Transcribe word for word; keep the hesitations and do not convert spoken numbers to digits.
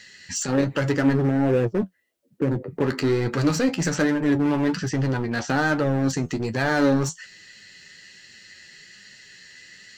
sabe prácticamente nada de eso, pero porque, pues no sé, quizás en algún momento se sienten amenazados, intimidados.